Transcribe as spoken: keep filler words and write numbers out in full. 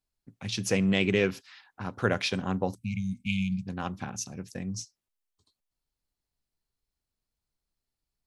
I should say, negative uh, production on both beta and the non-fat side of things.